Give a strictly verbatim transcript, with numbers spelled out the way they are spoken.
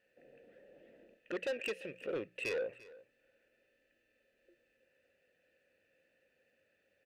Go down and get some food, too.